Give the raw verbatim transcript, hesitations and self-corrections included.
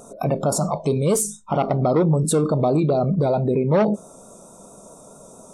ada perasaan optimis, harapan baru muncul kembali dalam, dalam dirimu.